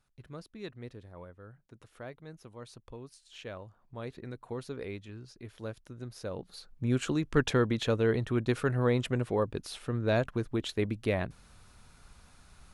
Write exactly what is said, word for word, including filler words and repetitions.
It must be admitted, however, that the fragments of our supposed shell might, in the course of ages, if left to themselves, mutually perturb each other into a different arrangement of orbits from that with which they began.